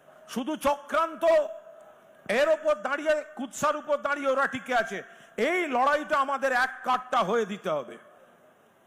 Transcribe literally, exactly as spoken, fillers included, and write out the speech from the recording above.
শুধু চক্রান্ত এর উপর দাঁড়িয়ে, কুৎসার উপর দাঁড়িয়ে ওরা টিকে আছে। এই লড়াইটা আমাদের এক কাট্টা হয়ে দিতে হবে।